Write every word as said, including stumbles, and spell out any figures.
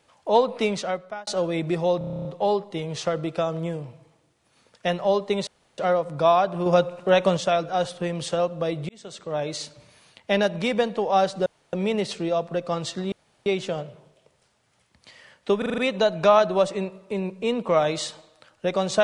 All things are passed away. Behold, all things shall become new. And all things are of God, who hath reconciled us to himself by Jesus Christ, and hath given to us the ministry of reconciliation. To wit that God was in, in, in Christ, reconciling